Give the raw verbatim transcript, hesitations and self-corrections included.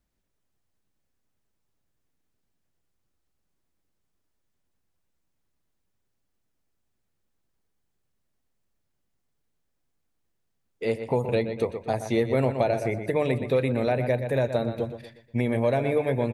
Es correcto, así es. Bueno, para seguirte con la historia y no largártela tanto, mi mejor amigo me contó